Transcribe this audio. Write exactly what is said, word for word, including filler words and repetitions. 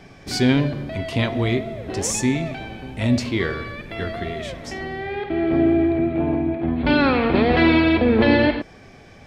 soon, and can't wait to see and hear your creations.